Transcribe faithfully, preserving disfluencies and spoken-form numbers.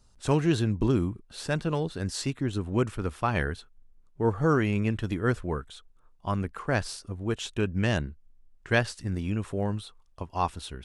Soldiers in blue, sentinels and seekers of wood for the fires, were hurrying into the earthworks, on the crests of which stood men, dressed in the uniforms of officers.